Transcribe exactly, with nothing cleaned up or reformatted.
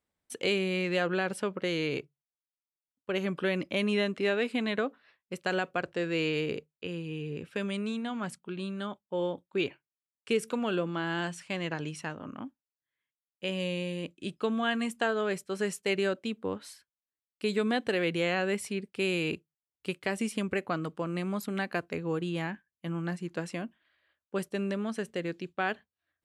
eh, de hablar sobre, por ejemplo, en, en identidad de género está la parte de eh, femenino, masculino o queer, que es como lo más generalizado, ¿no? Eh, y cómo han estado estos estereotipos que yo me atrevería a decir que, que casi siempre cuando ponemos una categoría en una situación, pues tendemos a estereotipar